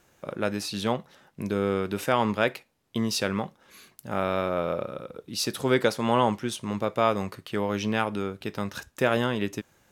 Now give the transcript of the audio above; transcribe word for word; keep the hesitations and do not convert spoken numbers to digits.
la décision de, de faire un break initialement. Euh, il s'est trouvé qu'à ce moment-là, en plus, mon papa, donc, qui est originaire de, qui est un terrien, il était